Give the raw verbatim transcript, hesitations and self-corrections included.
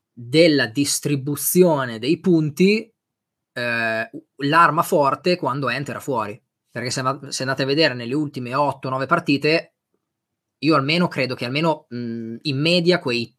della distribuzione dei punti eh, l'arma forte quando Ent era fuori, perché se, se andate a vedere nelle ultime otto nove partite, io almeno credo che almeno mh, in media quei